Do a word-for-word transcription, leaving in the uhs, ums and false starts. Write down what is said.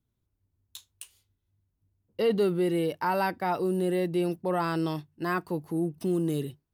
Edobere alaka unere dị mkpụrụ anọ n'akụkụ ukwu unere.